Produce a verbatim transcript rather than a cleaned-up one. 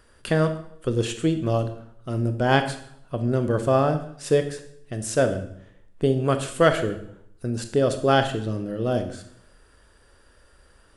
Count for the street mud on the backs of number five, six, and seven, being much fresher than the stale splashes on their legs.